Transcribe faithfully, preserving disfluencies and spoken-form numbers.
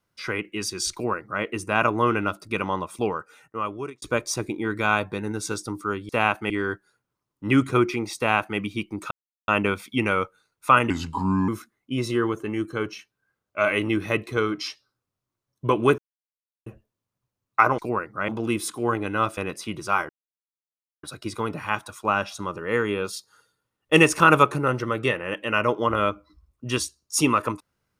trait is his scoring, right? Is that alone enough to get him on the floor? Now, I would expect second-year guy, been in the system for a year, staff, maybe your new coaching staff, maybe he can kind of, you know, find his groove easier with a new coach, uh, a new head coach. But with, I don't scoring, right? I believe scoring enough, and it's he desires. It's like he's going to have to flash some other areas. And it's kind of a conundrum again. And, and I don't want to just seem like I'm